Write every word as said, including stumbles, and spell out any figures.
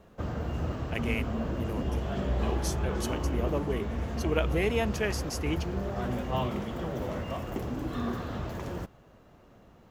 Again, you know, it'll, it'll switch the other way. So we're at a very interesting stage.